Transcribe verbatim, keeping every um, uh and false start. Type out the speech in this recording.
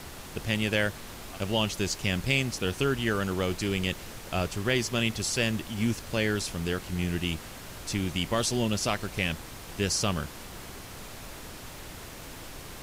the Peña there, have launched this campaign. It's their third year in a row doing it uh, to raise money to send youth players from their community to the Barcelona soccer camp this summer.